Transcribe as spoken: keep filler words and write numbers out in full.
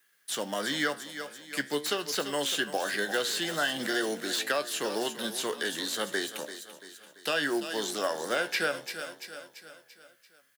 Somarijo, ki pod srcem nosi Božjega sina in gre obiskat sorodnico Elizabeto. Ta ji v pozdrav reče: